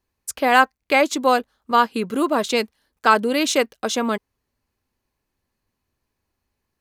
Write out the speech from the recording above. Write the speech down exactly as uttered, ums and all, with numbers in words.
खेळाक कॅचबॉल वा हिब्रू भाशेंत कादुरेशेत अशें म्हण्टात.